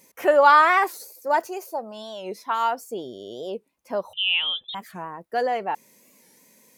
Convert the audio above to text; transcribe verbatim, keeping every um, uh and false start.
คือว่าว่าที่สามีชอบสีเทอร์โคสนะคะก็เลยแบบ